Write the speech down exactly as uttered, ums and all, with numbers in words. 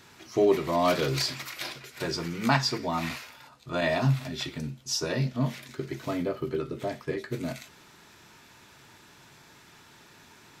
four dividers. There's a massive one there, as you can see. Oh, it could be cleaned up a bit at the back there, couldn't it?